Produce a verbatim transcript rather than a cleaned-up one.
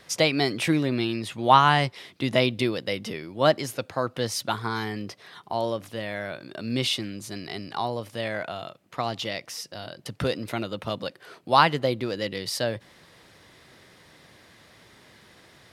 statement truly means, why do they do what they do? What is the purpose behind all of their missions and, and all of their uh, projects uh, to put in front of the public? Why do they do what they do? So